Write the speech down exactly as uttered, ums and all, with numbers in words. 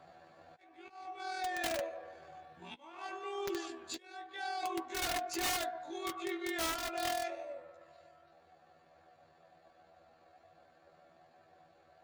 মানুষ জেগে উঠেছে কুচবিহারে।